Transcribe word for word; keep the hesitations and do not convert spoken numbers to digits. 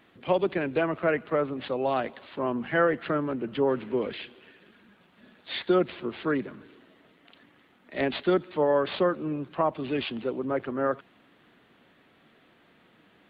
Republican and Democratic presidents alike, from Harry Truman to George Bush, stood for freedom and stood for certain propositions that would make America